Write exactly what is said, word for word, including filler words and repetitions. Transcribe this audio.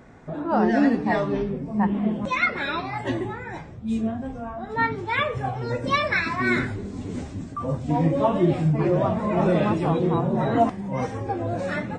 哦，你看，看。先买了，你看。你们那个。妈妈，你看宠物先买了。哎呦，我好好好。